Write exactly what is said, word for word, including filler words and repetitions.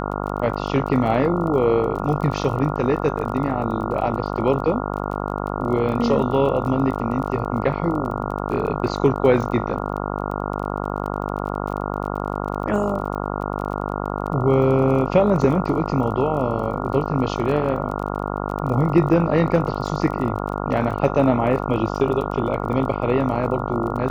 هتشتركي معاه وممكن في شهرين ثلاثة تقدمي على على الاختبار ده، وإن شاء مم. الله أضمن لك إن أنت هتنجحي وب- بسكور كويس جدا. اه وفعلا زي ما أنت قلتي موضوع إدارة المشاريع مهم جدا أيا كان تخصصك إيه. يعني حتى أنا معايا في ماجستير ده- في الأكاديمية البحرية معايا برضو ناس